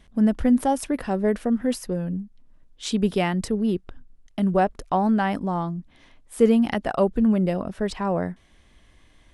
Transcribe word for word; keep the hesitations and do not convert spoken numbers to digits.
When the princess recovered from her swoon, she began to weep, and wept all night long, sitting at the open window of her tower.